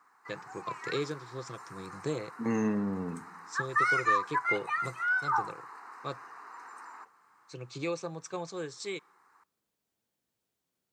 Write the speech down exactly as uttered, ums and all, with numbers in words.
みたいなところがあって、エージェント通さなくてもいいので、うん、そういうところで結構、ま、なんて言うんだろう、ま、その企業さんも使うもそうですし、